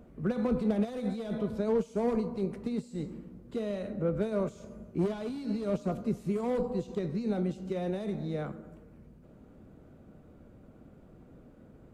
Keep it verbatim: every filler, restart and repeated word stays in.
Βλέπουν την ενέργεια του Θεού σε όλη την κτήση και βεβαίως η αίδιος αυτή θειότης και δύναμης και ενέργεια